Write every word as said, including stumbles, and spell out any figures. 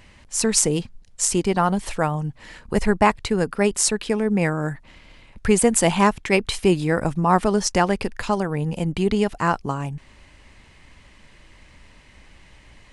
Circe, seated on a throne, with her back to a great circular mirror, presents a half-draped figure of marvelous delicate coloring and beauty of outline.